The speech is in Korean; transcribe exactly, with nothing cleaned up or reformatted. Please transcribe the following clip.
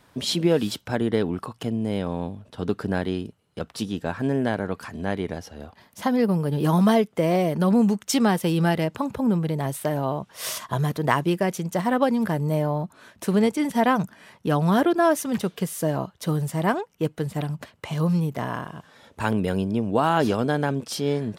십이월 이십팔일에 울컥했네요. 저도 그날이 옆지기가 하늘나라로 간 날이라서요. 삼일공군요. 염할 때 너무 묵지 마세요. 이 말에 펑펑 눈물이 났어요. 아마도 나비가 진짜 할아버님 같네요. 두 분의 찐사랑 영화로 나왔으면 좋겠어요. 좋은 사랑, 예쁜 사랑 배웁니다. 박명희님, 와 연하 남친